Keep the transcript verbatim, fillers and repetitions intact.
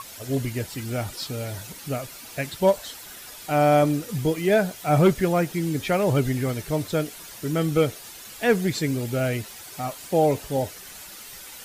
I will be getting that uh, that Xbox. Um, but yeah, I hope you're liking the channel. Hope you're enjoying the content. Remember, every single day at four o'clock